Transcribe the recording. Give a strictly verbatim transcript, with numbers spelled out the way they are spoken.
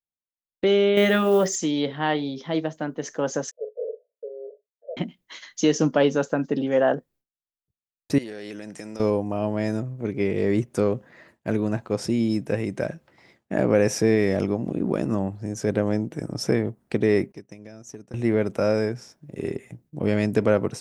Pero sí, hay, hay bastantes cosas. Sí, es un país bastante liberal. Sí, yo ahí lo entiendo más o menos porque he visto algunas cositas y tal. Me parece algo muy bueno, sinceramente. No sé, cree que tengan ciertas libertades, eh, obviamente para